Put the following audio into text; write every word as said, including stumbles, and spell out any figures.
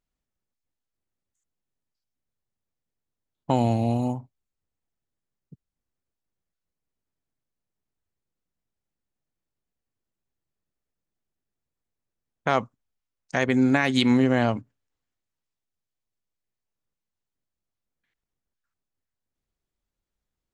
อ๋อครับกลายเป็นหน้ายิ้มใช่ไหมครับ